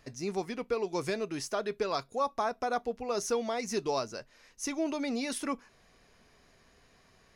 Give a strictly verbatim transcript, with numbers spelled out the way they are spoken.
desenvolvido pelo governo do estado e pela Coapar para a população mais idosa. Segundo o ministro,